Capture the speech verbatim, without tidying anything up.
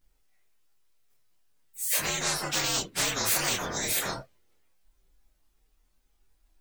それは本当に最後のですか？